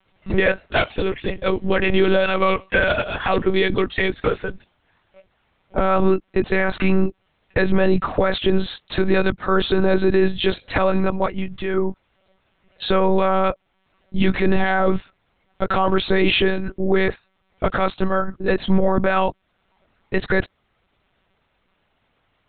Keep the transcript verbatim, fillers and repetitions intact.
Yes, absolutely. Uh, what did you learn about uh, how to be a good salesperson? Um, it's asking as many questions to the other person as it is just telling them what you do. So uh, you can have a conversation with a customer that's more about it's good.